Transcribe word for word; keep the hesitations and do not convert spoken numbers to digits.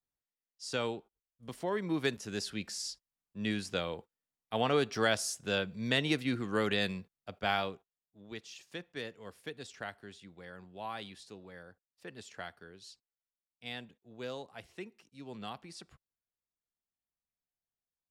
So before we move into this week's news, though, I want to address the many of you who wrote in about which Fitbit or fitness trackers you wear and why you still wear fitness trackers. And Will, I think you will not be surprised.